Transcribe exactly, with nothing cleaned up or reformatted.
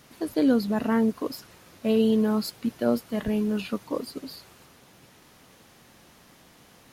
de los barrancos e inhóspitos terrenos rocosos.